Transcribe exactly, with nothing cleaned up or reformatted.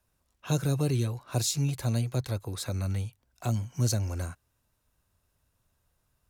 हाग्राबारियाव हारसिङै थानाय बाथ्राखौ सान्नानै आं मोजां मोना।